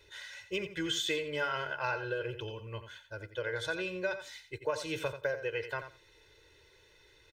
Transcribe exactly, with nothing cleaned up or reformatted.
In più segna al ritorno la vittoria casalinga e quasi gli fa perdere il campo